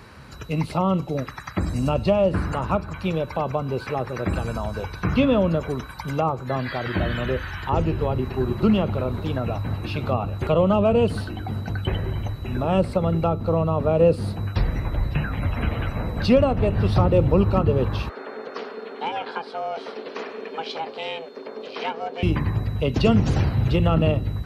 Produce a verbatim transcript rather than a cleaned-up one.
इंसान को नाजायज़ ना हक किमें पाबंद सलासत रखा वेंदा होंदे किमें उन्हें को लॉकडाउन कर दिता वेंदा होंदे अज तुहाडी पूरी दुनिया करंटीना दा शिकार है। कोरोना वायरस मैं समझदा कोरोना वायरस जेड़ा कि तुसाडे मुल्कां दे विच एजेंट जिन्हां ने